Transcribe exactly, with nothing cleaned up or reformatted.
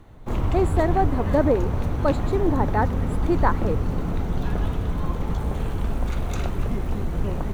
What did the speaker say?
हे सर्व धबधबे पश्चिम घाटात स्थित आहेत.